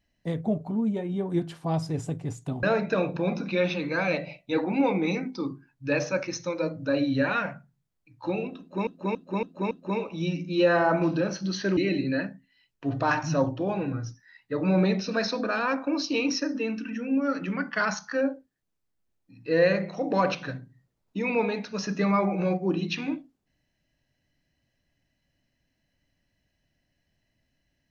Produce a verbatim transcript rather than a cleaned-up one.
É, conclui aí, eu, eu te faço essa questão. Não, então, o ponto que eu ia chegar é, em algum momento dessa questão da, da I A, com, com, com, com, com, com, e, e a mudança do ser dele, né, por partes Uhum. autônomas, em algum momento isso vai sobrar a consciência dentro de uma, de uma casca é, robótica. E um momento você tem um, al- um algoritmo